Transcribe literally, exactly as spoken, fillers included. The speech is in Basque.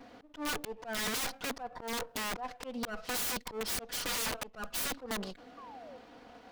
eta onartutako indarkeria fisiko, sexual eta psikologiko.